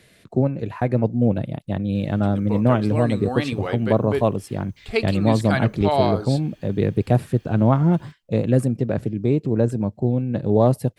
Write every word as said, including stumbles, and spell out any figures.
تكون الحاجة مضمونة. يعني يعني In أنا the من book, I النوع was اللي هو ما learning more بياكلش anyway, لحوم but بره but خالص. يعني يعني taking this معظم kind of أكلي في pause اللحوم ب- بكافة أنواعها آه، لازم تبقى في البيت، ولازم أكون واثق